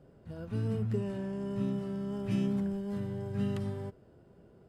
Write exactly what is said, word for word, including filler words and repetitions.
Have a good